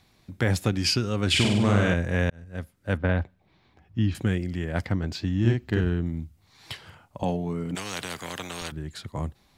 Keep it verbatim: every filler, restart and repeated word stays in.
bastardiserede versioner af, af, af, af hvad I F M A egentlig er, kan man sige. Ikke? Øhm, og øh, noget af det er godt, og noget af det er ikke så godt.